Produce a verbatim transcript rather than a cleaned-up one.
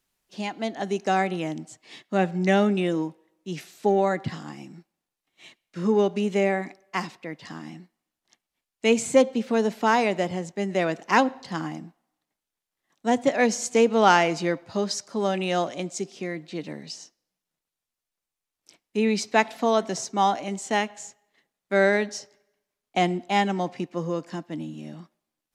encampment of the guardians who have known you before time, who will be there after time. They sit before the fire that has been there without time. Let the earth stabilize your post-colonial insecure jitters. Be respectful of the small insects, birds, and animal people who accompany you.